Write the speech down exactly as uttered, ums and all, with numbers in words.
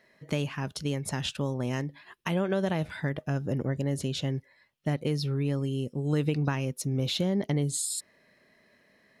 they have to the ancestral land. I don't know that I've heard of an organization that is really living by its mission and is